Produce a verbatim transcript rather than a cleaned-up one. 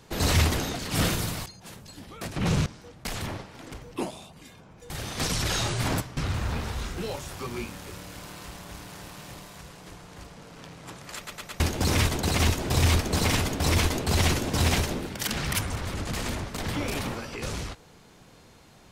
Lost the lead.